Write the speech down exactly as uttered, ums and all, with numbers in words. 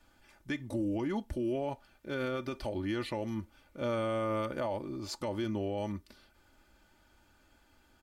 Det går jo på eh, detaljer som, eh, ja, skal vi nå